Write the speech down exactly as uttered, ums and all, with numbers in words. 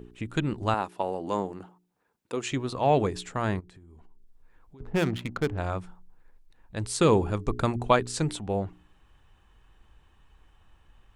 She couldn't laugh all alone, though she was always trying to. With him she could have, and so have become quite sensible.